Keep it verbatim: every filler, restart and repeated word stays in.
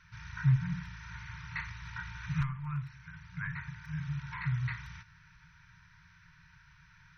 Mm-hmm. No, it was.